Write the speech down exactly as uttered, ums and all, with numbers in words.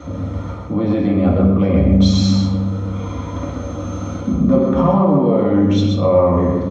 visiting other planes. The power words are